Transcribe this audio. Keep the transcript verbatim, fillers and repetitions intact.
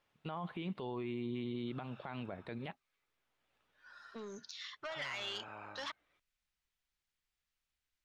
nó khiến tôi băn khoăn và cân nhắc. Ừ. Với lại à... tôi